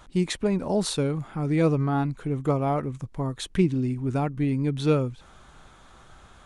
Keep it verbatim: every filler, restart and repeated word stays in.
He explained also how the other man could have got out of the park speedily without being observed.